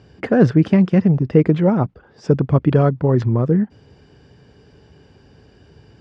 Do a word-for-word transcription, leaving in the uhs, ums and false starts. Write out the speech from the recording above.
"'Cause we can't get him to take a drop," said the puppy dog boy's mother.